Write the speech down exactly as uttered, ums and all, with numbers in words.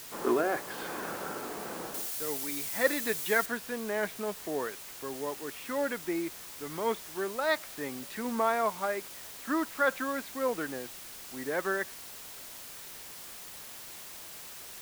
relax. So we headed to Jefferson National Forest for what was sure to be the most relaxing two-mile hike through treacherous wilderness we'd ever experienced.